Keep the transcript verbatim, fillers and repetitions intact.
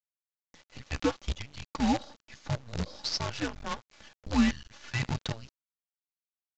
Elle fait partie du Nicourt du Faubourg Saint-Germain où elle fait autorité.